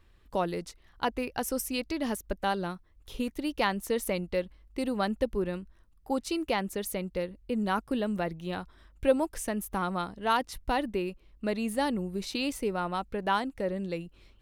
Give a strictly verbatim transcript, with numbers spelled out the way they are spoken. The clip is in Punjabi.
ਕਾਲਜ ਅਤੇ ਐੱਸੋਸੀਏਟਿਡ ਹਸਪਤਾਲਾਂ, ਖੇਤਰੀ cancer centre Thiruvananthapuram, Cochin cancer centre Ernakulam ਵਰਗੀਆਂ ਪ੍ਰਮੁੱਖ ਸੰਸਥਾਵਾਂ ਰਾਜ ਭਰ ਦੇ ਮਰੀਜ਼ਾਂ ਨੂੰ ਵਿਸ਼ੇਸ਼ ਸੇਵਾਵਾਂ ਪ੍ਰਦਾਨ ਕਰਨ ਲਈ